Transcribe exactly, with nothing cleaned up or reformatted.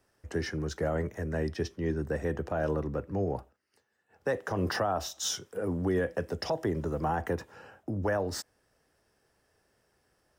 competition was going, and they just knew that they had to pay a little bit more. That contrasts uh, where at the top end of the market, well